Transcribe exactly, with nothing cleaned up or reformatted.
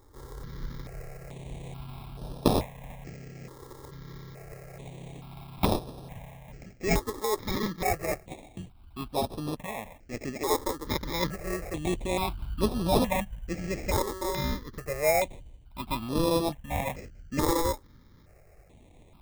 This is all sorts of technology in U K. This is one of them. This is a solar model. It's a red. It's a real model.